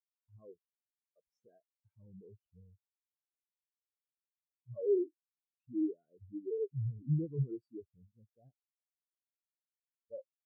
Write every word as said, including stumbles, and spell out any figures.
how upset, how emotional, how teary-eyed he will. You never want to see a friend like that. But